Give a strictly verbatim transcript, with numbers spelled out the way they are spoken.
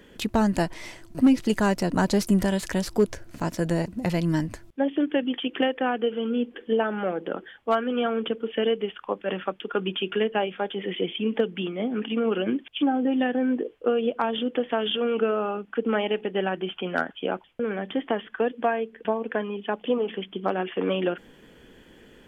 participante. Cum explicați acest interes crescut față de eveniment? Mersul pe bicicletă a devenit la modă. Oamenii au început să redescopere faptul că bicicleta îi face să se simtă bine, în primul rând, și în al doilea rând îi ajută să ajungă cât mai repede la destinație. În acesta, Skirt Bike va organiza primul festival al femeilor